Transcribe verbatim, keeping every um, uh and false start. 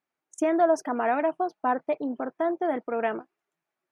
Siendo los camarógrafos parte importante del programa.